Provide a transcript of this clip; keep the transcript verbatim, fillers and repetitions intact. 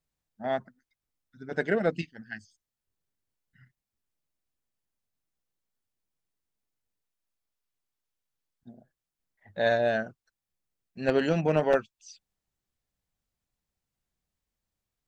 اه، هتبقى تجربه لطيفه انا حاسس. آه نابليون بونابرت.